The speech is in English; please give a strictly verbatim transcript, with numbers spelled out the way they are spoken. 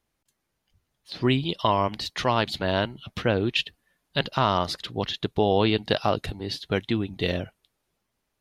Three armed tribesmen approached and asked what the boy and the alchemist were doing there.